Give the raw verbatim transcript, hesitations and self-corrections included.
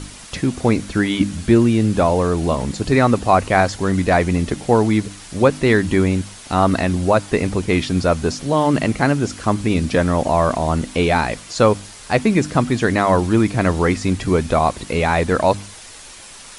two point three billion dollars loan. So today on the podcast, we're going to be diving into CoreWeave, what they are doing, um, and what the implications of this loan and kind of this company in general are on A I. So I think as companies right now are really kind of racing to adopt A I, they're also